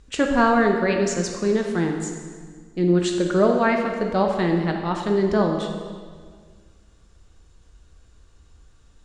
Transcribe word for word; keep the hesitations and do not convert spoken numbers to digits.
Her power and greatness as Queen of France, in which the girl wife of the Dauphin had often indulged.